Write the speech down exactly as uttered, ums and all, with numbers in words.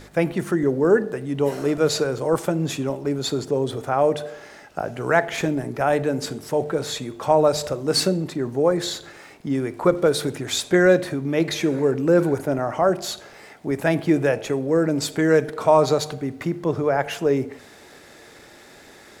Thank you for your word, that you don't leave us as orphans. You don't leave us as those without uh, direction and guidance and focus. You call us to listen to your voice. You equip us with your Spirit who makes your word live within our hearts. We thank you that your word and Spirit cause us to be people who actually